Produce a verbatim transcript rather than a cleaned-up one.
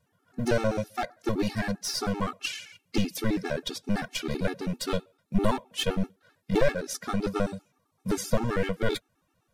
the fact that we had so much D three there just naturally led into Notch, and yeah, it's kind of the, the summary of it.